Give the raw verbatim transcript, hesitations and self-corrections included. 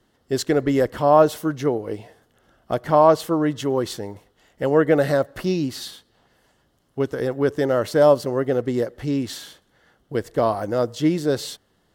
It's going to be a cause for joy, a cause for rejoicing, and we're going to have peace within ourselves, and we're going to be at peace with God. Now, Jesus